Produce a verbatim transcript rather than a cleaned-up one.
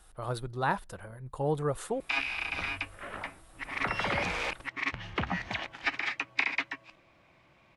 Her husband laughed at her and called her a fool.